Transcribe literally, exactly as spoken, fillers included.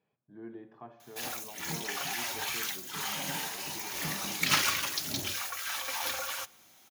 Le Les Trashers l'envoie au groupe de